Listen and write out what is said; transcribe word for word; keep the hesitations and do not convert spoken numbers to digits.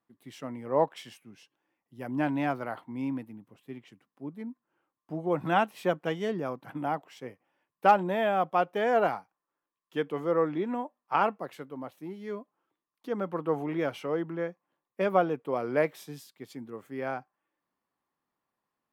τις ονειρόξεις τους για μια νέα δραχμή με την υποστήριξη του Πούτιν, που γονάτισε από τα γέλια όταν άκουσε «Τα νέα πατέρα» και το Βερολίνο άρπαξε το μαστίγιο και με πρωτοβουλία Σόιμπλε έβαλε το Αλέξης και συντροφία